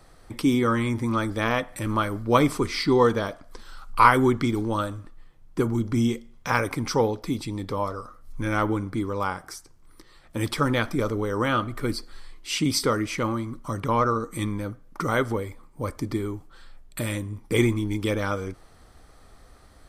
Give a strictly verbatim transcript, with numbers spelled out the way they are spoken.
or anything like that. And my wife was sure that I would be the one that would be out of control teaching the daughter, and then I wouldn't be relaxed. And it turned out the other way around, because she started showing our daughter in the driveway what to do, and they didn't even get out of it.